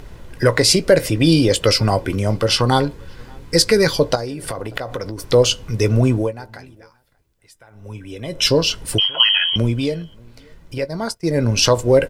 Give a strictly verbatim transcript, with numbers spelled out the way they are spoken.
Lo que sí percibí, y esto es una opinión personal, es que D J I fabrica productos de muy buena calidad. Están muy bien hechos, funcionan muy bien y además tienen un software